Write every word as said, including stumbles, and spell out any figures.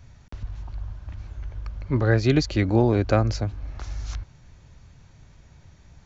бразильские голые танцы